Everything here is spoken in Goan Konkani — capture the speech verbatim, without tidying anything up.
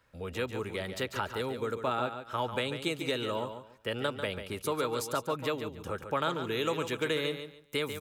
म्हज्या भुरग्याचें खातें उगडपाक हांव बँकेंत गेल्लों तेन्ना बँकेचो वेवस्थापक ज्या उद्धटपणान उलयलो म्हजेकडेन तें